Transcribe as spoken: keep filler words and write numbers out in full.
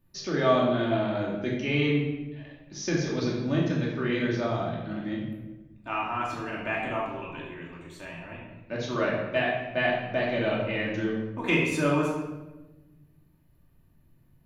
History on, uh, the game since it was a glint in the creator's eye, you know what I mean? Uh-huh, so we're gonna back it up a little bit here is what you're saying, right? That's right. Back back back it up, Andrew. Okay, so let's